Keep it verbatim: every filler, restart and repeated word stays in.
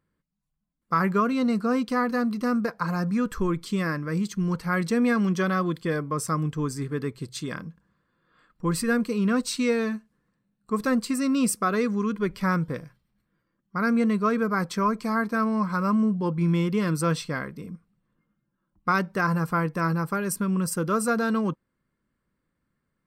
برگه‌ها رو یه نگاهی کردم دیدم به عربی و ترکی ان و هیچ مترجمی هم اونجا نبود که واسمون توضیح بده که چی ان. پرسیدم که اینا چیه؟ گفتن چیزی نیست، برای ورود به کمپه. منم یه نگاهی به بچه‌ها کردم و هممون با بیمیلی امضاش کردیم. بعد ده نفر ده نفر اسممون رو صدا زدن و